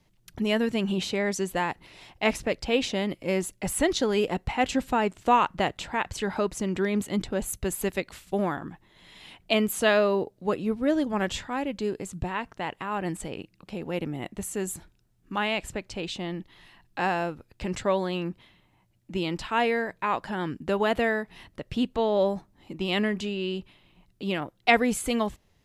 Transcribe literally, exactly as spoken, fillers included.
And the other thing he shares is that expectation is essentially a petrified thought that traps your hopes and dreams into a specific form. And so what you really want to try to do is back that out and say, okay, wait a minute, this is my expectation of controlling the entire outcome, the weather, the people, the energy, you know, every single